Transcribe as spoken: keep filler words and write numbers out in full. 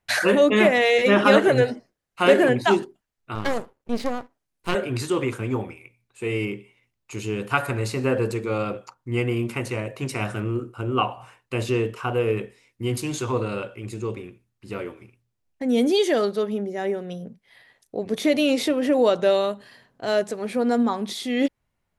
而且因为因为 OK，他的影有可能，他的有可能到，影视啊，嗯，你说，他的影视作品很有名，所以就是他可能现在的这个年龄看起来听起来很很老，但是他的年轻时候的影视作品比较有名。他年轻时候的作品比较有名，我不确定是不是我的，呃，怎么说呢，盲区。